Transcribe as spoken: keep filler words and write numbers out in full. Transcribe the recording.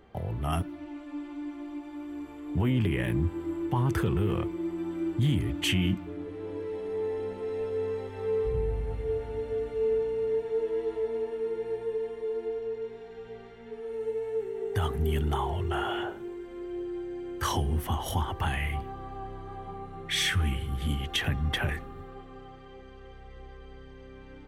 好了。威廉·巴特勒，夜之。当你老了，头发花白，睡意沉沉，